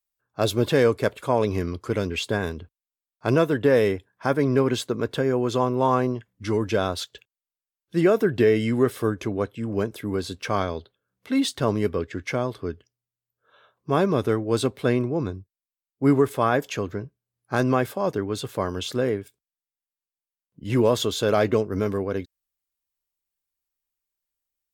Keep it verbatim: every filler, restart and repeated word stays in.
as Matteo kept calling him, could understand. Another day, having noticed that Matteo was online, George asked, "The other day you referred to what you went through as a child. Please tell me about your childhood." "My mother was a plain woman. We were five children, and my father was a farmer slave." "You also said I don't remember what exactly."